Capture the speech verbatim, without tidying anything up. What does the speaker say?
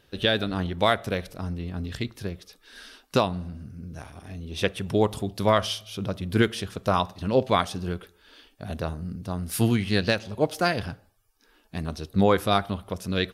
Dat jij dan aan je bar trekt, aan die, aan die giek trekt. Dan, nou, en je zet je boord goed dwars, zodat die druk zich vertaalt in een opwaartse druk. Ja, dan, dan voel je je letterlijk opstijgen. En dat is het mooi vaak nog, ik had van de week